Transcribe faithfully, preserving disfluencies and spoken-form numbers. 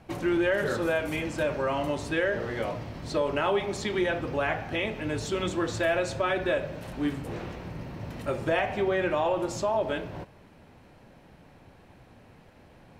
through there, sure. So that means that we're almost there. There we go. So now we can see we have the black paint, and as soon as we're satisfied that we've evacuated all of the solvent,